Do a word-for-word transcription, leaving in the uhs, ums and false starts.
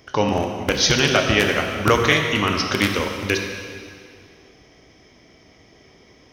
como versión en la piedra, bloque y manuscrito.